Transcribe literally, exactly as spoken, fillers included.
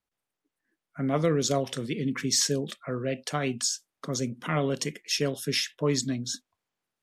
Another result of the increased silt are red tides, causing paralytic shellfish poisonings.